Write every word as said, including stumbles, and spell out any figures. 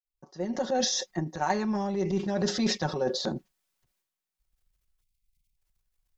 twintigers en trije manlju dy't nei de fyftich lutsen.